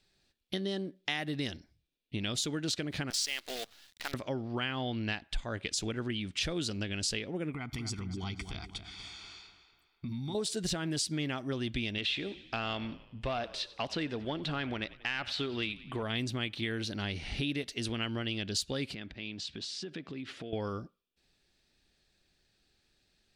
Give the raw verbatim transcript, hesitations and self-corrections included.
and then add it in. You know, so we're just going to kind of sample kind of around that target. So whatever you've chosen, they're going to say, oh, we're going to grab things that are like that. Most of the time, this may not really be an issue, um, but I'll tell you the one time when it absolutely grinds my gears and I hate it is when I'm running a display campaign specifically for